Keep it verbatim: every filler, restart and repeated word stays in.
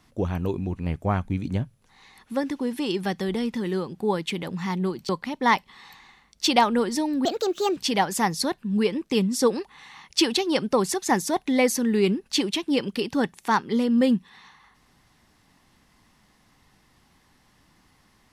của Hà Nội một ngày qua quý vị nhé. Vâng thưa quý vị, và tới đây thời lượng của Chuyển động Hà Nội được khép lại. Chỉ đạo nội dung Nguyễn Kim Khiêm, chỉ đạo sản xuất Nguyễn Tiến Dũng, chịu trách nhiệm tổ chức sản xuất Lê Xuân Luyến, chịu trách nhiệm kỹ thuật Phạm Lê Minh.